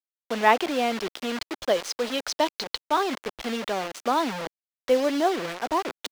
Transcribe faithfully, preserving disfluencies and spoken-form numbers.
When Raggedy Andy came to the place where he expected to find the penny dolls lying, they were nowhere about.